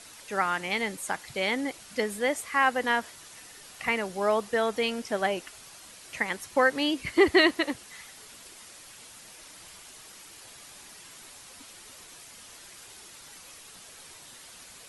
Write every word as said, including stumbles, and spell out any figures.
drawn in and sucked in. Does this have enough kind of world building to like transport me?